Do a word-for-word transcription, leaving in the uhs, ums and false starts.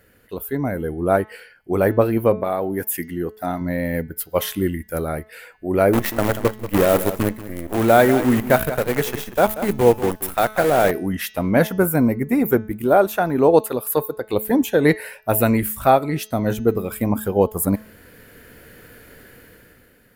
הקלפים האלה, אולי, אולי בריב הבא הוא יציג לי אותם בצורה שלילית עליי, אולי הוא ישתמש בפגיעה הזאת נגדי, אולי הוא ייקח את הרגע ששיתפתי בו והוא יצחק עליי, הוא ישתמש בזה נגדי, ובגלל שאני לא רוצה לחשוף את הקלפים שלי, אז אני אבחר להשתמש בדרכים אחרות. אז אני